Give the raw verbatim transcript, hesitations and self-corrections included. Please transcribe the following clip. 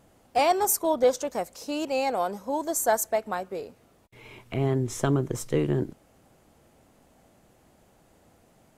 And the school district have keyed in on who the suspect might be. And some of the students